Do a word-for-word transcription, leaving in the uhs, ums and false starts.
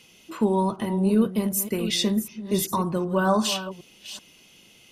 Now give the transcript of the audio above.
Liverpool, a new end station is on the Welsh